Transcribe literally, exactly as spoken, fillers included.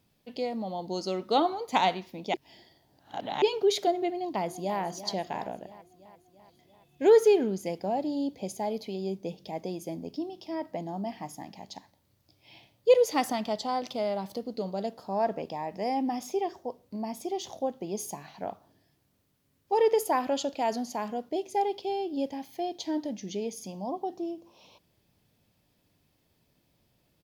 که مامان بزرگامون تعریف میکرد. بیاین گوش کنیم ببینین قضیه از چه قراره. روزی روزگاری پسری توی یه دهکده‌ای زندگی میکرد به نام حسن کچل. یه روز حسن کچل که رفته بود دنبال کار بگرده مسیر خو... مسیرش خورد به یه صحرا. وارد صحرا شد که از اون صحرا بگذره که یه دفعه چند تا جوجه سیمرغ رو دید